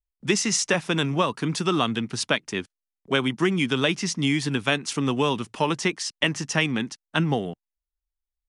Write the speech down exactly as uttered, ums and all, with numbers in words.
This is Stefan and welcome to the London Perspective, where we bring you the latest news and events from the world of politics, entertainment, and more.